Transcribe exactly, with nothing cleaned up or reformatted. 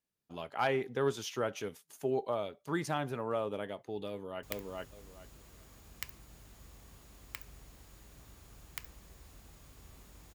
luck. I there was a stretch of four, uh, three times in a row that I got pulled over. I over. I over. I.